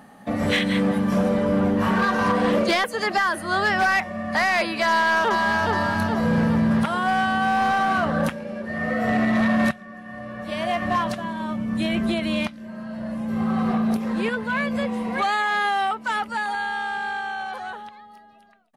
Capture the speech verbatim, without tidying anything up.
Dance with the bounce, a little bit more. There you go. Oh! Get it, Papa. Get it, get it. You learned the trick. Whoa, Papa.